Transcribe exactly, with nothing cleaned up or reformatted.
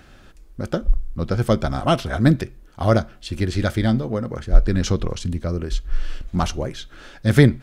Ya está, no te hace falta nada más, realmente. Ahora, si quieres ir afinando, bueno, pues ya tienes otros indicadores más guays. En fin,